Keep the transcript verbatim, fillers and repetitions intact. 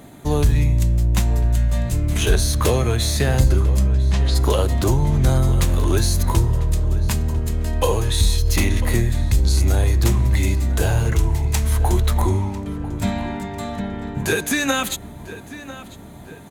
голові, вже скоро сяду, складу на листку, ось тільки знайду гітару в кутку, де ти навч...